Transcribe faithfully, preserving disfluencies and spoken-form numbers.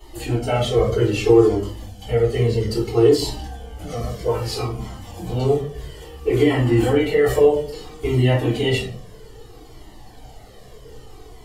A few times, so I'm pretty sure that everything is into place. Uh, apply some glue. Again, be very careful in the application.